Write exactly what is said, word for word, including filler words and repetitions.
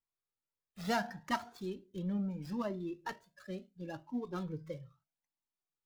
Jacques Cartier est nommé joaillier attitré de la cour d'Angleterre.